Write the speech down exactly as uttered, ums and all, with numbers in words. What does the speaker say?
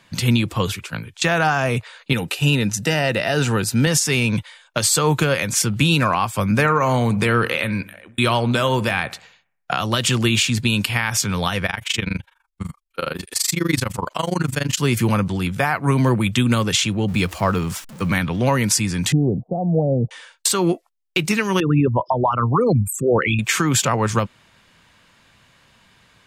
continue post Return of the Jedi. You know, Kanan's dead, Ezra's missing, Ahsoka and Sabine are off on their own. They're, and we all know that uh, allegedly she's being cast in a live action uh, series of her own eventually. If you want to believe that rumor, we do know that she will be a part of The Mandalorian season two in some way. So it didn't really leave a lot of room for a true Star Wars revolution.